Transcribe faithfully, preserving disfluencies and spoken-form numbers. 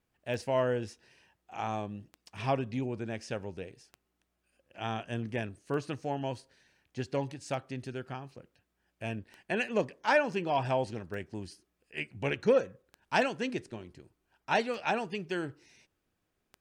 as far as um, how to deal with the next several days. Uh, and again, first and foremost, just don't get sucked into their conflict. And and look, I don't think all hell's going to break loose, it, but it could. I don't think it's going to. I don't. I don't think they're.